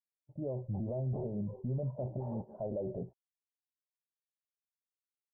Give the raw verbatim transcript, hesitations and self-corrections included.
Of divine pain, human suffering is highlighted.